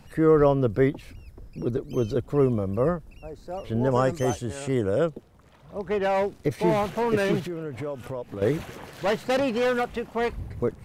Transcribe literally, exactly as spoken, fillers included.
Cured on the beach with with a crew member. Which in my case is Sheila. Okay, now, if, you, on, if she's doing her job properly. Right, steady dear, not too quick. Which